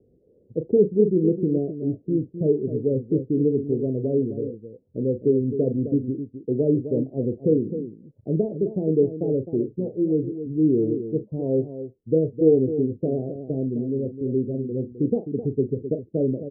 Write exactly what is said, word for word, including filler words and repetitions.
Of course, we've been looking at these huge totals of where City and Liverpool run away with it, and they're being double digits away from other teams. And that's the kind of fallacy. It's not always real. It's just how their form has been so outstanding and the rest of the league haven't been able to keep up because they've just got so much